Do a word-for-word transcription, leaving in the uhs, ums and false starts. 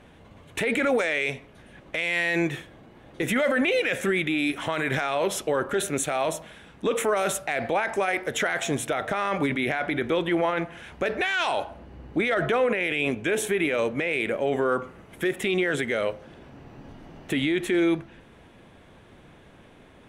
take it away, and if you ever need a three D haunted house or a Christmas house, look for us at blacklight attractions dot com. We'd be happy to build you one. But now, we are donating this video made over fifteen years ago to YouTube.